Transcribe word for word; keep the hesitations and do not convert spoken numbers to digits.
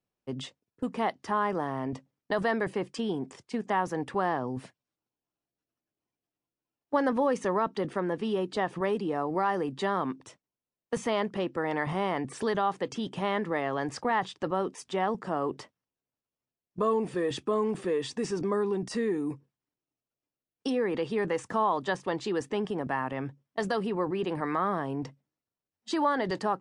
Phuket, Thailand, November fifteenth, two thousand twelve. When the voice erupted from the V H F radio, Riley jumped. The sandpaper in her hand slid off the teak handrail and scratched the boat's gel coat. Bonefish, bonefish, this is Merlin two. Eerie to hear this call just when she was thinking about him, as though he were reading her mind. She wanted to talk